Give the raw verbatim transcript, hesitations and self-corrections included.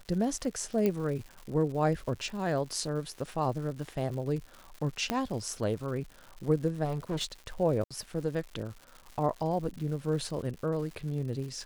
Domestic slavery, where wife or child serves the father of the family, or chattel slavery, where the vanquished toils for the victor, are all but universal in early communities.